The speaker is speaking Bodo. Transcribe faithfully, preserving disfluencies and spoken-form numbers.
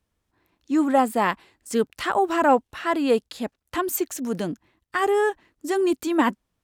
युवराजआ जोबथा अभाराव फारियै खेबथाम सिक्स बुदों आरो जोंनि टीमआ